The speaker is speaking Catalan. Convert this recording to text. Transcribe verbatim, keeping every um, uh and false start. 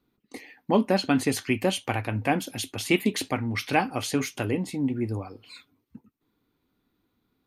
Moltes van ser escrites per a cantants específics per mostrar els seus talents individuals.